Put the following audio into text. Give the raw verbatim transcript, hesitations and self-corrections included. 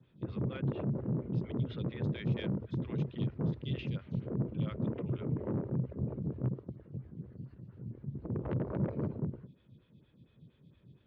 задач, изменив соответствующие строчки скетча для контроля.